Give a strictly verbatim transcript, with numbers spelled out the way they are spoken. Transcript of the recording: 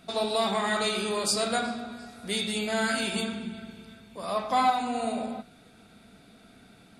صلى الله عليه وسلم بدمائهم وأقاموا